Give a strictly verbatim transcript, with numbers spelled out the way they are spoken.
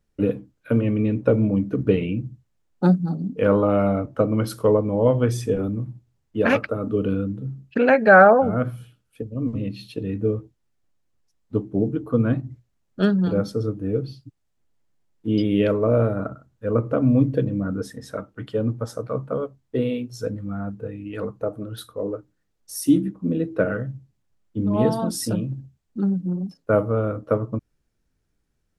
A minha menina está muito bem. Uhum. Ela está numa escola nova esse ano e Ai, ela está adorando. que legal. Ah, finalmente tirei do, do público, né? Uhum. Graças a Deus. E ela ela tá muito animada, assim, sabe? Porque ano passado ela estava bem desanimada e ela estava numa escola cívico-militar e mesmo Nossa. assim Uhum. estava tava